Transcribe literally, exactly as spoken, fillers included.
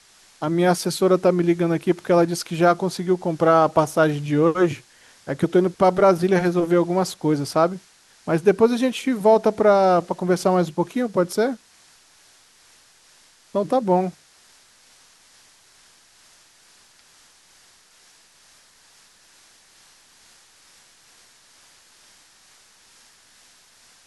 A minha assessora tá me ligando aqui porque ela disse que já conseguiu comprar a passagem de hoje. É que eu tô indo pra Brasília resolver algumas coisas, sabe? Mas depois a gente volta pra, pra conversar mais um pouquinho, pode ser? Então tá bom.